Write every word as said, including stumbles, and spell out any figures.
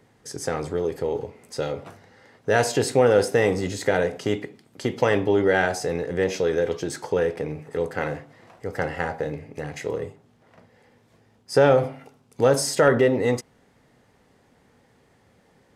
It sounds really cool. So that's just one of those things. You just got to keep keep playing bluegrass, and eventually that'll just click, and it'll kind of it'll kind of happen naturally. So let's start getting into